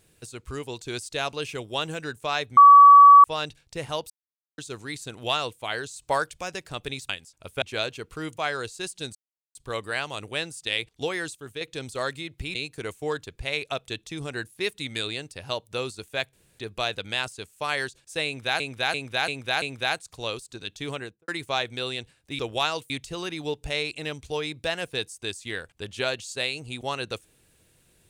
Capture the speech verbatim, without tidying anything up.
This approval to establish a one hundred five million dollars fund to help of recent wildfires sparked by the company's fines. A judge approved fire assistance program on Wednesday. Lawyers for victims argued P G could afford to pay up to two hundred fifty million dollars to help those affected by the massive fires, saying that that that that that's close to the two hundred thirty-five million dollars the, the wild utility will pay in employee benefits this year. The judge saying he wanted the